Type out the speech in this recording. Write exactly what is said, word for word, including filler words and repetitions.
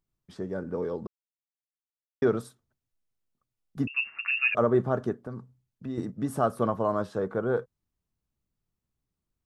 bir şey geldi o yolda. Gidiyoruz. Git, arabayı park ettim. Bir, bir saat sonra falan aşağı yukarı